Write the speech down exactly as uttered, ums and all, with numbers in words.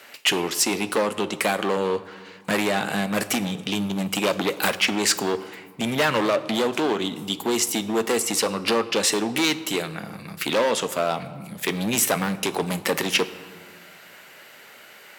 Ciorsi, in ricordo di Carlo Maria Martini, l'indimenticabile arcivescovo di Milano. La, gli autori di questi due testi sono Giorgia Serughetti, una, una filosofa femminista ma anche commentatrice